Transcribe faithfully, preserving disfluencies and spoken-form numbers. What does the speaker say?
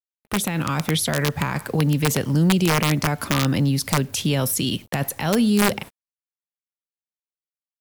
percent off your starter pack when you visit lumi deodorant dot com and use code T L C. That's L U